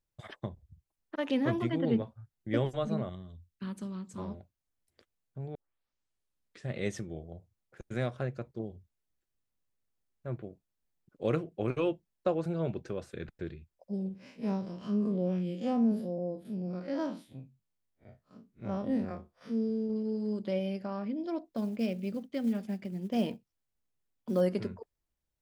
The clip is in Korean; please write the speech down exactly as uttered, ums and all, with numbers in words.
하긴 어, 한국 미국은 애들이 막 그치. 위험하잖아. 맞아, 맞아. 어, 한국 그냥 애지 뭐. 그 생각하니까 또 그냥 뭐 어렵 어렵다고 생각은 못 해봤어 애들이. 어, 야, 나 방금 너랑 얘기하면서 정말 깨달았어. 음, 나는 그 내가 힘들었던 게 미국 때문이라고 생각했는데 너 얘기 음, 듣고